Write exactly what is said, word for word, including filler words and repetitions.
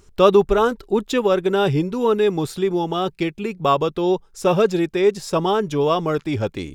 તદુપરાંત ઉચ્ચ વર્ગના હિંદુ અને મુસ્લિમોમાં કેટલીક બાબતો સહજ રીતે જ સમાન જોવા મળતી હતી.